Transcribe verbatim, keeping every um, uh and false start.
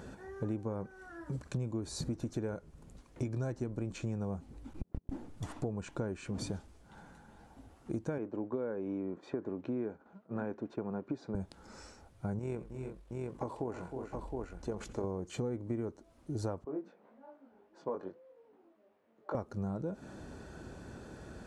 либо книгу святителя Игнатия Бринчанинова «В помощь кающимся». И та, и другая, и все другие на эту тему написаны, они не, не похожи, похожи тем, что человек берет заповедь, смотрит, как надо,